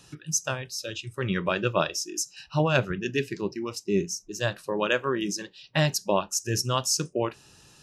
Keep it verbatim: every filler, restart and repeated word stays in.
and start searching for nearby devices. However, the difficulty with this is that for whatever reason, Xbox does not support